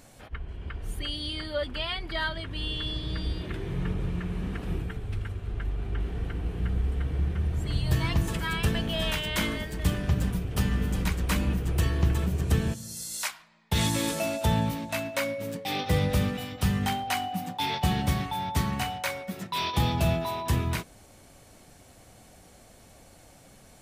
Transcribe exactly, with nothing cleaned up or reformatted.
See you again, Jollibee. See you next time again.